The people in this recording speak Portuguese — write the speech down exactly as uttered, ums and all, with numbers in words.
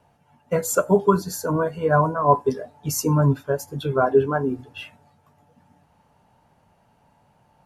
Essa oposição é real na ópera e se manifesta de várias maneiras.